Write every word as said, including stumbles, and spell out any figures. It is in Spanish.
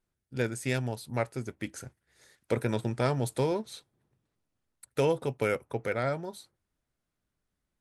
le decíamos martes de pizza, porque nos juntábamos todos, todos cooper- cooperábamos